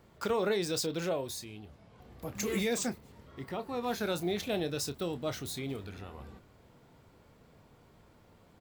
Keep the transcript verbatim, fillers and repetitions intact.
Kro Race da se održava u Sinju. Pa ču, jesam. I kako je vaše razmišljanje da se to baš u Sinju održava?